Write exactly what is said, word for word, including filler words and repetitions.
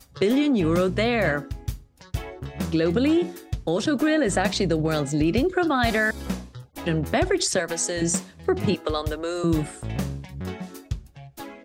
billion euro there. Globally, Autogrill is actually the world's leading provider in beverage services for people on the move.